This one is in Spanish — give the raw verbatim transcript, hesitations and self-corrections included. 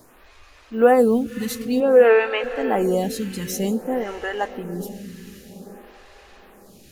Luego, describe brevemente la idea subyacente de un relativismo.